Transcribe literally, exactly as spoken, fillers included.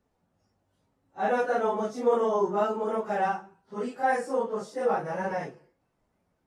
あなたの持ち物を奪う者から取り返そうとしてはならない。